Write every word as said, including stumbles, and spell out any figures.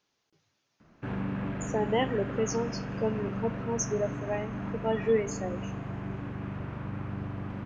Sa mère le présente comme le grand prince de la forêt, courageux et sage.